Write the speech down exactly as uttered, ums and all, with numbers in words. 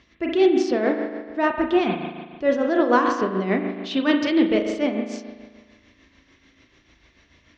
Begin, sir. Rap again. There's a little lass in there. She went in a bit since.